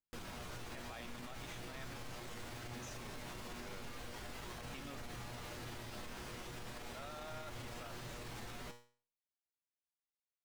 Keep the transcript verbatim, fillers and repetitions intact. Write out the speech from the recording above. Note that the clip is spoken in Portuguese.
É pá, isto não é isso. Aqui no... Ah, exato.